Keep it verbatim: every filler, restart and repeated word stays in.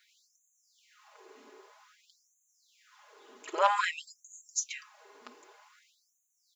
Ломай меня полностью.